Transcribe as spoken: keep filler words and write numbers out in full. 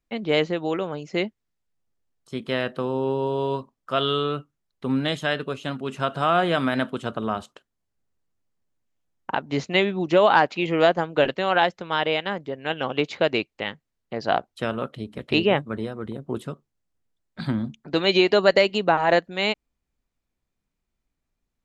जैसे बोलो वहीं से। ठीक है, तो कल तुमने शायद क्वेश्चन पूछा था या मैंने पूछा था लास्ट? अब जिसने भी पूछा हो, आज की शुरुआत हम करते हैं और आज तुम्हारे है ना जनरल नॉलेज का देखते हैं हिसाब। चलो ठीक है, ठीक ठीक है, है। बढ़िया बढ़िया, पूछो। हम्म। तुम्हें ये तो पता है कि भारत में